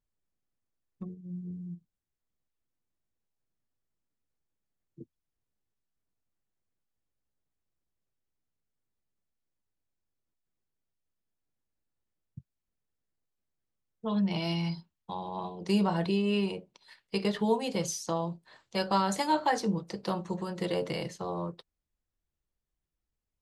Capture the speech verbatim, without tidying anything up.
음, 그러네. 어, 네 말이 되게 도움이 됐어. 내가 생각하지 못했던 부분들에 대해서